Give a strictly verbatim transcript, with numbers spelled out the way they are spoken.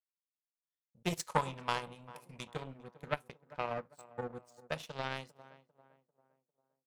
Bitcoin mining can be done with graphic cards or with specialized